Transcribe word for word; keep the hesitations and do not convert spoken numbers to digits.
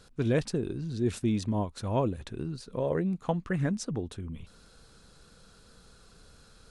The letters, if these marks are letters, are incomprehensible to me.